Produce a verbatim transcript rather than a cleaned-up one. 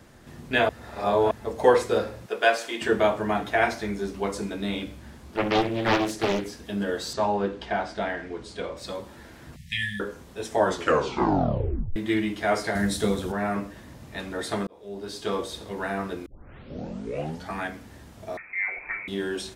Now, uh, of course, the, the best feature about Vermont Castings is what's in the name. They're made in the United States, and they're a solid cast iron wood stove. So, as far as heavy-duty cast iron stoves around, and they're some of the oldest stoves around in a long time, uh, years.